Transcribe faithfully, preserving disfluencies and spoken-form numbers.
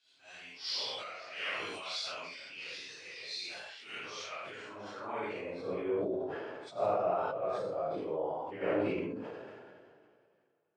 näihin ja vastaaviin esiteisiä ylösraadioon. Oikein, se oli joku sata kaksisataa kiloa.